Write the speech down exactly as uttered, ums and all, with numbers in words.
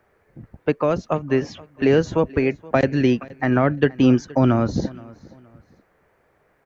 Because of this, players were paid by the league and not the team's owners.